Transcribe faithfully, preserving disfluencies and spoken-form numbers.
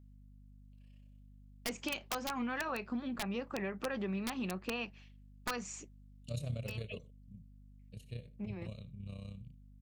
Es que, o sea, uno lo ve como un cambio de color, pero yo me imagino que, pues, O sea, me eh, refiero, es que dime. no, no,